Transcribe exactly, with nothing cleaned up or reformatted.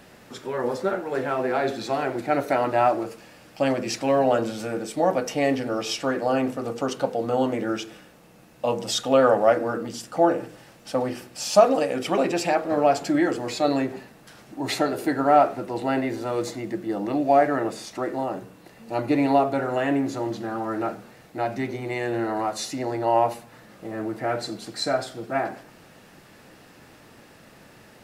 Scleral, it's not really how the eye is designed. We kind of found out with playing with these scleral lenses that it's more of a tangent or a straight line for the first couple millimeters of the scleral, right, where it meets the cornea. So we suddenly, it's really just happened over the last two years, we're suddenly, we're starting to figure out that those landing zones need to be a little wider and a straight line. And I'm getting a lot better landing zones now where I'm not, not digging in and I'm not sealing off, and we've had some success with that.